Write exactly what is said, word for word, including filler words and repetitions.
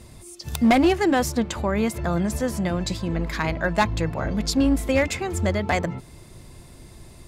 Many of the most notorious illnesses known to humankind are vector-borne, which means they are transmitted by the